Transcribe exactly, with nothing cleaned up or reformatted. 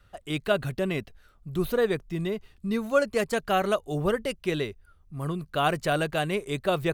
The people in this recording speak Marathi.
एका घटनेत दुसऱ्या व्यक्तीने निव्वळ त्याच्या कारला ओव्हरटेक केले म्हणून कारचालकाने एका व्यक्